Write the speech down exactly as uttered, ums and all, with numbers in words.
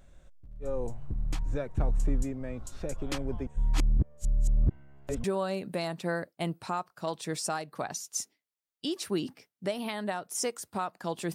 Yo, Zach Talks T V, man, checking in with the joy, banter, and pop culture side quests. Each week, they hand out six pop culture